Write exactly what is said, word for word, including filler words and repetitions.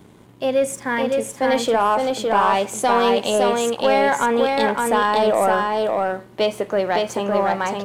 It is time it to is finish time it off finish it by off sewing by a sewing square, a on, square the inside, on the inside or, or basically rectangle in my